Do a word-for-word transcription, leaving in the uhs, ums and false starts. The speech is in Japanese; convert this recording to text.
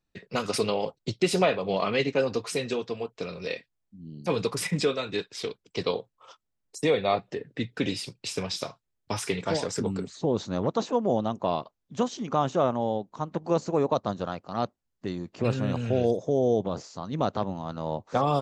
なんかその、言ってしまえばもうアメリカの独占場と思ってたので、うん。多分独占場なんでしょうけど、強いなってびっくりし、してました。バスケに関してはすそう、うん、ごく。そうですね。私はもうなんか、女子に関しては、あの、監督がすごい良かったんじゃないかなっていう気うはしますね。ーん。ホー、ホーバスさん。今多分あの、あ